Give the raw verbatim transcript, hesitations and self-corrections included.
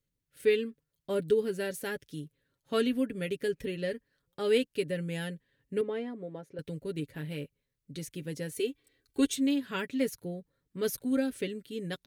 film और दो हज़ार सात की हॉलीवुड मेडिकल थ्रिलर अवेक के दरमियान नुमायां मुमासलतों को देखा है, जिसकी वजह से कुछ ने हार्टलेस को मज़कूरा फिल्म की नक़्ल